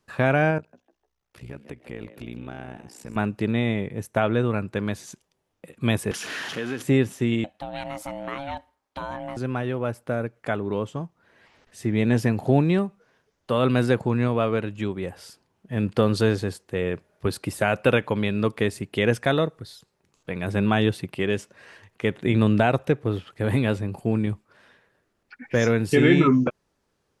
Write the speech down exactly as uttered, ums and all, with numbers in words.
Jara, fíjate que el clima se mantiene estable durante meses, eh, meses. Es decir, si tú vienes en mayo, todo el mes de mayo va a estar caluroso. Si vienes en junio, todo el mes de junio va a haber lluvias. Entonces, este, pues quizá te recomiendo que si quieres calor, pues vengas en mayo. Si quieres que inundarte, pues que vengas en junio. Pero en Quiero sí, inundar.